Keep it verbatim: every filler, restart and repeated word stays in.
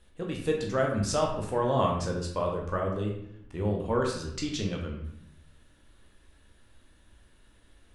"He'll be fit to drive himself before long," said his father proudly. "The old horse is a teaching of him."